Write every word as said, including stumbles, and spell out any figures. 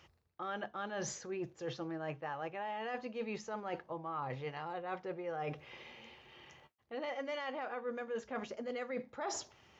on Anna's Sweets or something like that. Like I'd have to give you some like homage, you know. I'd have to be like, and then, and then I'd have I remember this conversation, and then every press